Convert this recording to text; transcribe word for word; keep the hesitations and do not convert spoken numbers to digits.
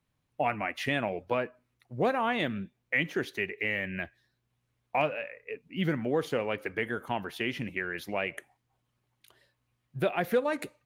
on my channel. But what I am interested in, uh, even more so, like the bigger conversation here is like, the I feel like